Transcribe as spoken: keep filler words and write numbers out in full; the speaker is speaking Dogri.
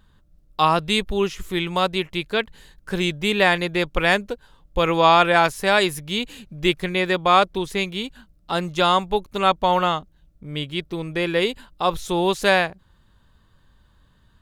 "आदिपुरुष" फिल्मा दी टिकट खरीदी लैने दे परैंत्त परोआर आसेआ इसगी दिक्खने दे बाद तुसें गी अंजाम भुगतना पौना, मिगी तुं'दे लेई अफसोस ऐ।